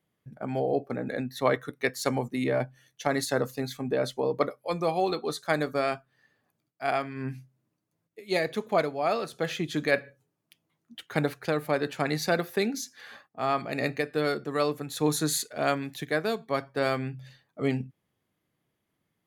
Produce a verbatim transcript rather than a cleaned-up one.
uh, more open, and, and so I could get some of the uh, Chinese side of things from there as well. But on the whole, it was kind of a, um, yeah, it took quite a while, especially to get to kind of clarify the Chinese side of things, um, and and get the the relevant sources um, together. But um, I mean,